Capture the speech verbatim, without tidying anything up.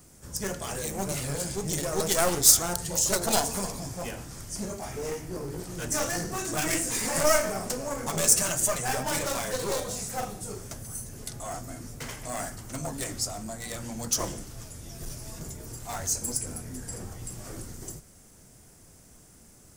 Let's get up out of here. We'll get it. We'll get it. We'll get it. Slap. Come on, come on, come on. Yeah. Let's get up out of here. Yo, this one's I mean, it's kind of funny. You got beat up by her girl. She's coming too. All right, man. All right. No more games. I'm not getting no more trouble. All right, so let's get out of here.